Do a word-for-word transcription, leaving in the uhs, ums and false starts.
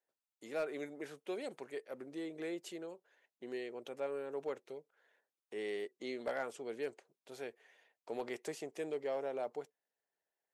Y claro, y me, me resultó bien porque aprendí inglés y chino y me contrataron en el aeropuerto eh, y me pagaban súper bien. Entonces, como que estoy sintiendo que ahora la apuesta